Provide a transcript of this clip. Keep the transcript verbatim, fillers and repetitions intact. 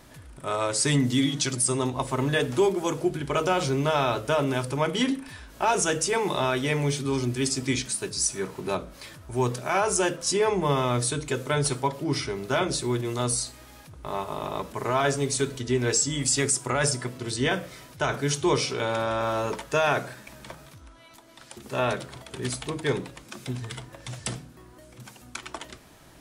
э, с Энди Ричардсоном оформлять договор купли-продажи на данный автомобиль, а затем, э, я ему еще должен двести тысяч, кстати, сверху, да, вот, а затем э, все-таки отправимся покушаем, да, сегодня у нас э, праздник, все-таки День России, всех с праздником, друзья. Так, и что ж, э, так, так, приступим.